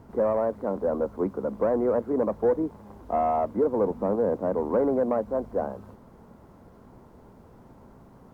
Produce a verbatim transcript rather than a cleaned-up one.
Caroline's Countdown this week with a brand new entry, number forty. A uh, beautiful little song there entitled Raining in My Sunshine.